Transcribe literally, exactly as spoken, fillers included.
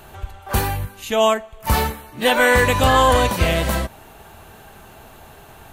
short, never to go again.